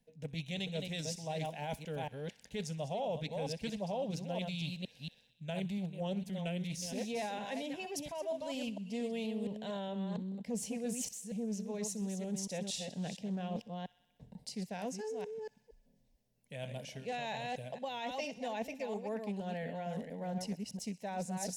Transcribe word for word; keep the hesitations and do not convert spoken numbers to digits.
the beginning of his life after Kids in the Hall, because Kids in the Hall was ninety, ninety-one through ninety-six. Yeah, I mean, he was probably doing, um, because he was, he was voice in Lilo and Stitch, and that came out, two thousand? Yeah, I'm not sure. Yeah, like well, I think, no, I think they were working on it around around two thousand,